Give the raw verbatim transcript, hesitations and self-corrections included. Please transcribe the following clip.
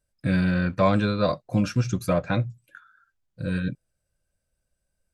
Ee, daha önce de, de konuşmuştuk zaten. Ee,